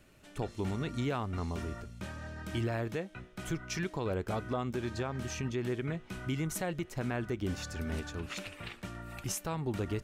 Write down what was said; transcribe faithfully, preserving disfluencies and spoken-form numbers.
toplumunu iyi anlamalıydım. İleride Türkçülük olarak adlandıracağım düşüncelerimi bilimsel bir temelde geliştirmeye çalıştım. İstanbul'da geç